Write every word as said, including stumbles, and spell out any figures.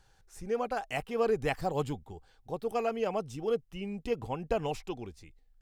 সিনেমাটা একেবারে দেখার অযোগ্য। গতকাল আমি আমার জীবনের তিনটে ঘন্টা নষ্ট করেছি।